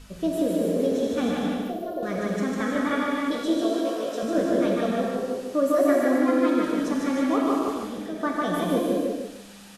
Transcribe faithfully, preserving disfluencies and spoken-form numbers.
Phiên xử Nguyễn Chí Thành, sinh năm một nghìn chín trăm tám mươi ba, bị truy tố về tội chống người thi hành công vụ. Hồi giữa tháng sáu năm hai nghìn không trăm hai mươi mốt, cơ quan cảnh sát điều tra